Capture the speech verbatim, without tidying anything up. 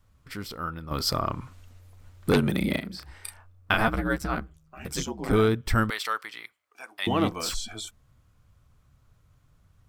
to earn in those um the mini games. I'm having a great time. I'm it's so a good turn-based R P G. That one of us has